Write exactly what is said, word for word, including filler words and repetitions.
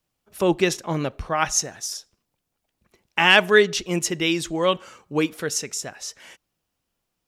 focused on the process. Average in today's world, wait for success.